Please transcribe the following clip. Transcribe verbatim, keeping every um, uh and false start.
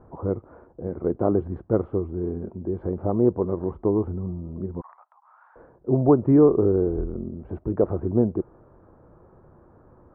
coger eh, retales dispersos de, de esa infamia y ponerlos todos en un mismo relato. Un buen tío eh, se explica fácilmente.